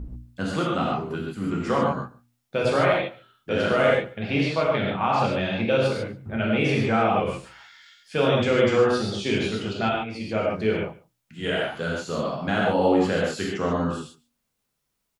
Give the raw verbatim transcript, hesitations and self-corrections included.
And Slipknot with it through the drummer. That's right. That's yeah. right. And he's fucking awesome, man. He does an amazing job of filling Joey Jordison's shoes, which is not an easy job to do. Yeah, that's uh Madball always had sick drummers.